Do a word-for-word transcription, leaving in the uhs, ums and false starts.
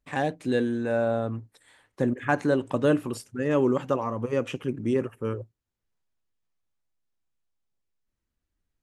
تلميحات لل تلميحات للقضية الفلسطينية والوحدة العربية بشكل كبير في